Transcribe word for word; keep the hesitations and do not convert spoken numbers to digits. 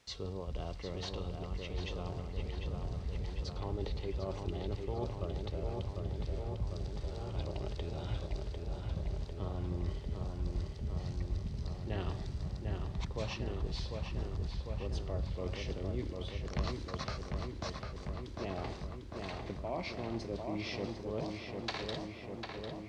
With after I still have not changed that one. It's common to take off the manifold, but uh, I don't want to do that. Um, um, um, now, now, question is, question is, what spark plug should I use? Now, now, the Bosch ones that we shipped with,